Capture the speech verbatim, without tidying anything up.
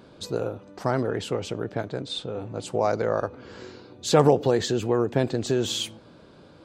It's the primary source of repentance. Uh, that's why there are several places where repentance is